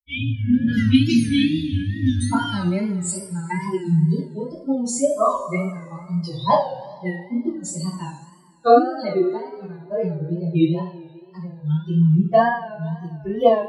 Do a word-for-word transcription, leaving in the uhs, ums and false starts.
Apa kalian yang segmen hari ini untuk mengusir roh dan kekuatan jahat dan untuk kesehatan? Kami menghadirkan karakter yang berbeda-beda. Ada pengantin wanita, pengantin pria,